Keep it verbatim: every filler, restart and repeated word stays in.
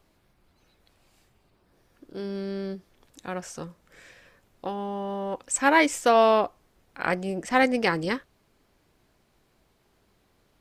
음, 알았어. 어, 살아있어. 아니, 살아있는 게 아니야?